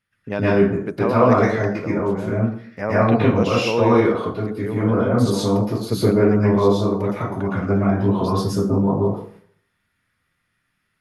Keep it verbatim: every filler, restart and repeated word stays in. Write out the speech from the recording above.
يعني يعني بت بتهون بتهوّن عليك عليك حاجات حاجات كتير كتير أوي، أوي، فاهم؟ فاهم؟ يعني يعني ممكن ما ممكن ما ابقاش ابقاش طايق طايق خطيبتي في في يوم يوم من من الأيام، الأيام، بس بس لو أنت تتصل تتصل بيّا بيّا لإنّي تاني باهزر باهزر وباضحك وباضحك وباكلمها وباكلمها عادي عادي وخلاص وخلاص نصدّق نصدّق الموضوع. الموضوع.